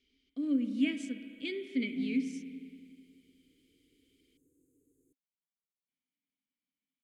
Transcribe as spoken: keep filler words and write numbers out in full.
Oh, yes, of infinite use.